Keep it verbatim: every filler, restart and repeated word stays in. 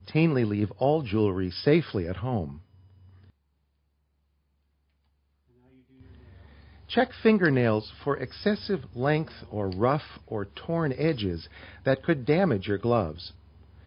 routinely leave all jewelry safely at home. Check fingernails for excessive length or rough or torn edges that could damage your gloves.